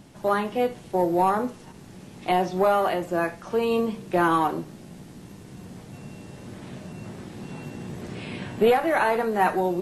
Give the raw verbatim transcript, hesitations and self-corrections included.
blanket for warmth, as well as a clean gown. The other item that will